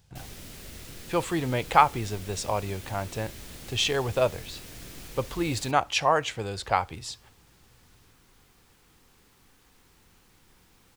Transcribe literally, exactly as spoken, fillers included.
Feel free to make copies of this audio content to share with others, but please do not charge for those copies.